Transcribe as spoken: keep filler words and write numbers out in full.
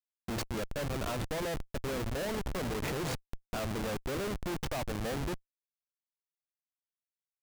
We see a woman as one of their known promoters, and they were willing to travel long distance